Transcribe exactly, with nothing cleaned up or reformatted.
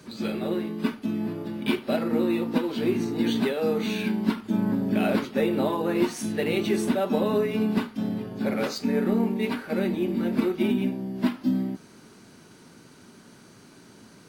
Женой и порою полжизни ждешь каждой новой встречи с тобой. Красный ромбик хранит на груди